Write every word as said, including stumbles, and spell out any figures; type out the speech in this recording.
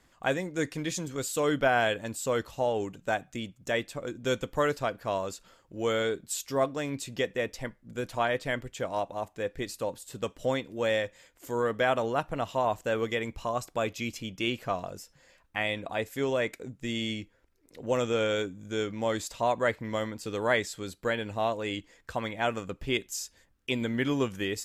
I think the conditions were so bad and so cold that the Daytona, the, the prototype cars were struggling to get their temp, the tire temperature up after their pit stops, to the point where for about a lap and a half they were getting passed by G T D cars. And I feel like the one of the the most heartbreaking moments of the race was Brendan Hartley coming out of the pits in the middle of this